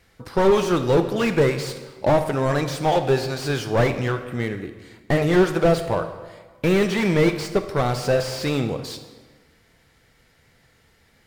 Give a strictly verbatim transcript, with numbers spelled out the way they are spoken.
Pros are locally based, often running small businesses right in your community. And here's the best part. Angie makes the process seamless.